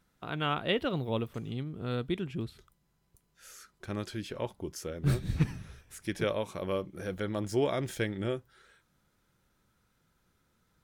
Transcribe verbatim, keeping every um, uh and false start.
einer älteren Rolle von ihm, äh, Beetlejuice. Das kann natürlich auch gut sein, ne? Es geht ja auch, aber wenn man so anfängt, ne?